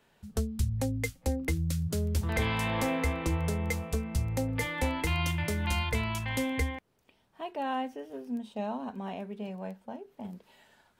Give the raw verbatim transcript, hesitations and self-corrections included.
Hi guys, this is Michelle at My Everyday Wife Life, and